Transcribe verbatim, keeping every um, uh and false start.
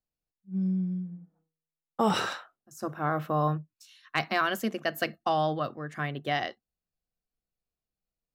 Mm. Oh, that's so powerful. I I honestly think that's, like, all what we're trying to get.